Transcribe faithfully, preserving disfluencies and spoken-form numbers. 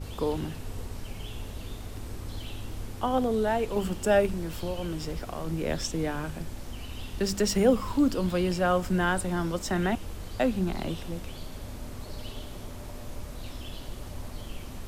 komen. Allerlei overtuigingen vormen zich al in die eerste jaren. Dus het is heel goed om voor jezelf na te gaan, wat zijn mijn overtuigingen eigenlijk?